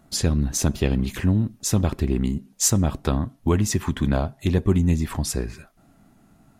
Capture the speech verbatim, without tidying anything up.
concerne Saint-Pierre-et-Miquelon, Saint-Barthélemy, Saint-Martin, Wallis-et-Futuna et la Polynésie française.